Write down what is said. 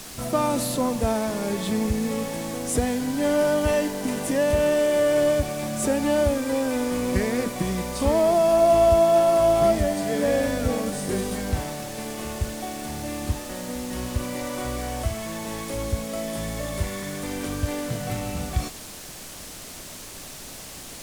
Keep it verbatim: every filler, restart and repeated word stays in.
Fais sondage, Seigneur, aie pitié, Seigneur, aie pitié, oh, pitié, oh Seigneur.